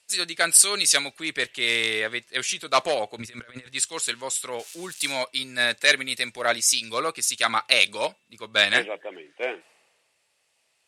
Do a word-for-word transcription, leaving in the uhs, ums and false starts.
di canzoni, siamo qui perché avete, è uscito da poco, mi sembra venerdì scorso, il vostro ultimo in termini temporali singolo che si chiama Ego, dico bene? Esattamente.